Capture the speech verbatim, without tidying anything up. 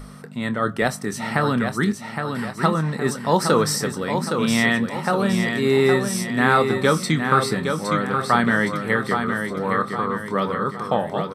And our guest is Helen Reese. Helen, Helen is also a sibling, also a and sibling. Helen and is Helen now is the go-to person, go-to or the primary caregiver for her brother, Paul.